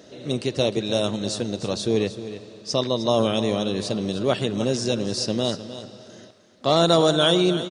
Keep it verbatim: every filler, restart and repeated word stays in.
من كتاب الله ومن سنة رسوله صلى الله عليه وعلى وسلم من الوحي المنزل من السماء. قال: والعين